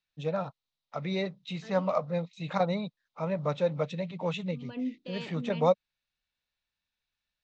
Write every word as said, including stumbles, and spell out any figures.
मुझे ना अभी ये चीज से हम अरे अपने सीखा नहीं, हमने बच बचने की कोशिश नहीं की, मन क्योंकि फ्यूचर बहुत